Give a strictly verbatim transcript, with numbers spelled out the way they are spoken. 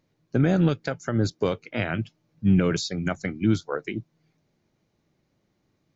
The man looked up from his book and, noticing nothing newsworthy,